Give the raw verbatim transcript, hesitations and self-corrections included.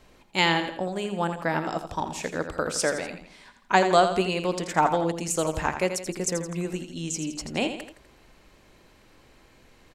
and only one gram of palm sugar per serving. I love being able to travel with these little packets because they're really easy to make.